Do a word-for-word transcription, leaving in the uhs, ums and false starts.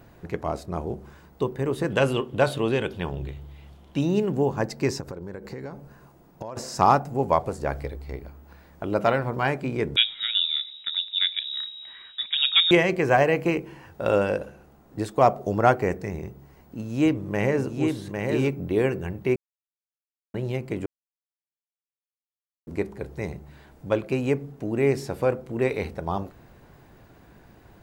के पास ना हो तो फिर उसे दस दस रोज़े रखने होंगे। तीन वो हज के सफ़र में रखेगा और सात वो वापस जाके रखेगा। अल्लाह ताला ने फरमाया कि ये ये है कि जाहिर है कि जिसको आप उम्रा कहते हैं, ये महज ये महज एक डेढ़ घंटे नहीं है कि जो गिरद करते हैं, बल्कि ये पूरे सफ़र पूरे एहतमाम